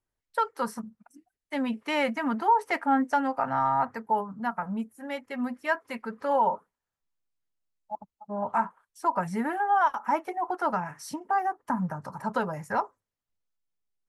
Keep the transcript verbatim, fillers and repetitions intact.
ちょっとそってみて、でもどうして感じたのかなーってこう、なんか見つめて向き合っていくと、こうあ、そうか、自分は相手のことが心配だったんだとか、例えばですよ。